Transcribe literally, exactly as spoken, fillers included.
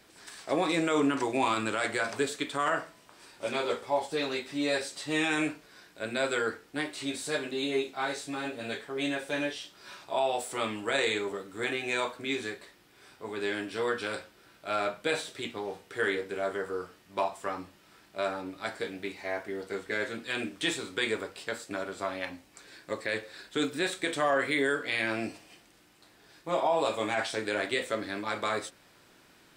I want you to know, number one, that I got this guitar, another Paul Stanley P S ten, another nineteen seventy-eight Iceman in the Carina finish, all from Ray over at Grinning Elk Music over there in Georgia. Uh, best people, period, that I've ever bought from. Um, I couldn't be happier with those guys, and, and just as big of a kiss nut as I am. Okay, so this guitar here, and well, all of them actually that I get from him, I buy